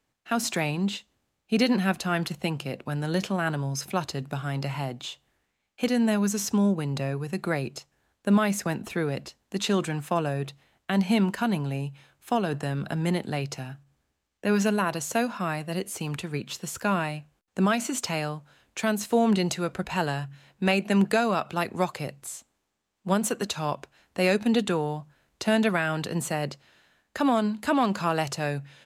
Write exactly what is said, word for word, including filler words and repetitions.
How strange. He didn't have time to think it when the little animals fluttered behind a hedge. Hidden there was a small window with a grate. The mice went through it, the children followed, and him cunningly followed them a minute later. There was a ladder so high that it seemed to reach the sky. The mice's tail, transformed into a propeller, made them go up like rockets. Once at the top, they opened a door, turned around and said, "Come on, come on, Carletto.